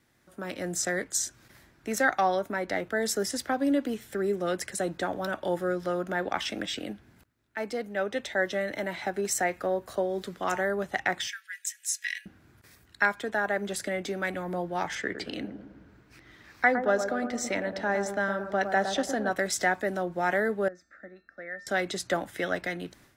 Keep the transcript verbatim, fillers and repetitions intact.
My inserts. These are all of my diapers, so this is probably going to be three loads because I don't want to overload my washing machine. I did no detergent and a heavy cycle cold water with an extra rinse and spin. After that, I'm just going to do my normal wash routine. I was going to sanitize them, but that's just another step, and the water was pretty clear, so I just don't feel like I need